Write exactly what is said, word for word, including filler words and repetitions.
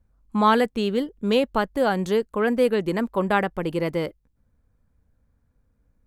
மாலத்தீவில் மே பத்து அன்று குழந்தைகள் தினம் கொண்டாடப்படுகிறது.